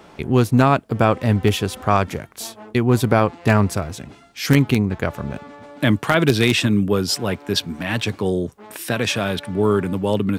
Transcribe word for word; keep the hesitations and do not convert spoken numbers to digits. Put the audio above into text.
It was not about ambitious projects. It was about downsizing, shrinking the government. And privatization was like this magical, fetishized word in the Weld administration.